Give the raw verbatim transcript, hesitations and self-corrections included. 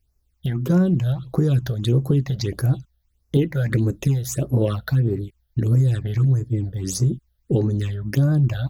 Uganda ku yatungire okwetegyeka, Edward Muteesa owa kabiri niwe yabaire omwebembezi omunya-Uganda